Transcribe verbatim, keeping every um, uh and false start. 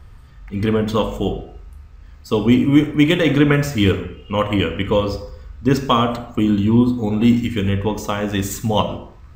increments of four. So we, we, we get increments here, not here, because this part we'll use only if your network size is small.